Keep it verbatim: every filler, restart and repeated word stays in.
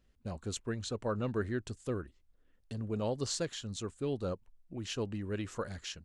Now this brings up our number here to thirty, and when all the sections are filled up, we shall be ready for action.